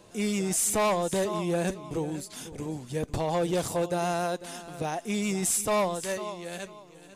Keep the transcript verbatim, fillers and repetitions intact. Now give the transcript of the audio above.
ایستاده ای امروز روی پای خودت و ایستاده ای